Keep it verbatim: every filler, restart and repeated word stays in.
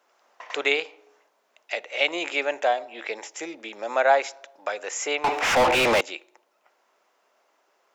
Today, at any given time, you can still be memorized by the same foggy magic.